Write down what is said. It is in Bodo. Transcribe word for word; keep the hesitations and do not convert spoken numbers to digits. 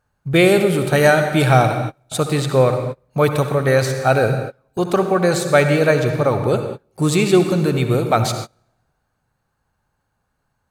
बे रुजुथाया बिहार, छत्तीसगढ़, मध्य प्रदेश आरो उत्तर प्रदेश बायदि रायजोफोरावबो गुजि जौखोन्दोनिबो बांसिन।